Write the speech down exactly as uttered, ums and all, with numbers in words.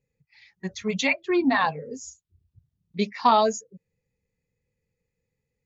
The trajectory matters because